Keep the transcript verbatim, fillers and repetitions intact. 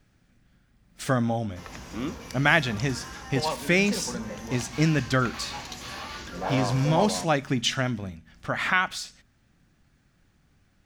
for a moment. Imagine his, his face is in the dirt. He is most likely trembling. Perhaps